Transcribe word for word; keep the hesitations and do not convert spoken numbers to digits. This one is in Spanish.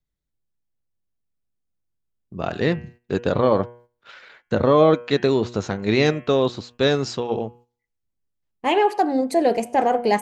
Vale, de terror. ¿Terror qué te gusta? ¿Sangriento, suspenso? A mí me gusta mucho lo que es terror clásico.